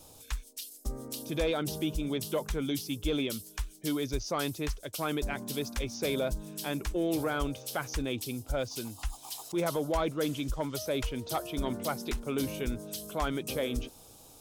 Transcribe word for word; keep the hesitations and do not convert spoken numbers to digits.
Today I'm speaking with Doctor Lucy Gilliam, who is a scientist, a climate activist, a sailor, and all-round fascinating person. We have a wide-ranging conversation touching on plastic pollution, climate change,